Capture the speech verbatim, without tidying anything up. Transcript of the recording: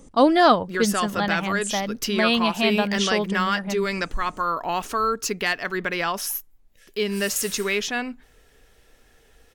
Oh, no, yourself Vincent a Lenahan beverage, said, tea or coffee, and like not doing the proper offer to get everybody else in this situation.